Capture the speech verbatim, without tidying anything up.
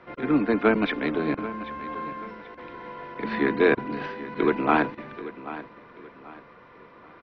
You don't think very much of me, do you? Very much of me, do you? If you did, you wouldn't lie.